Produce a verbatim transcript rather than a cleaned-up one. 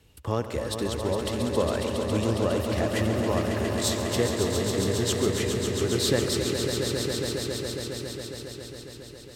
Podcast is brought to you by Real Life Caption Chronicles. Check the link in the description for the sexy.